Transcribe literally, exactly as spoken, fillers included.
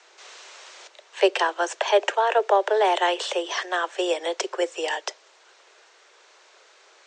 Fe gafodd pedwar o bobl eraill eu hanafu yn y digwyddiad.